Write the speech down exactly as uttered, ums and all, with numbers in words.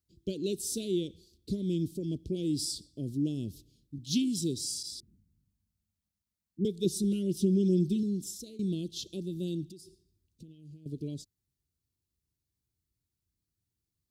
But let's say it coming from a place of love. Jesus, with the Samaritan woman, didn't say much other than, just, can I have a glass?